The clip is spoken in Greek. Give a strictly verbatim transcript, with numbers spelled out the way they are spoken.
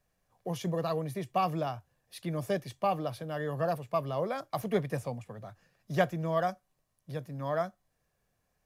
ο συμπρωταγωνιστής Παύλα, σκηνοθέτης Παύλα, σεναριογράφος Παύλα όλα, αφού του επιτεθώ όμως πρώτα. Για την ώρα, για την ώρα,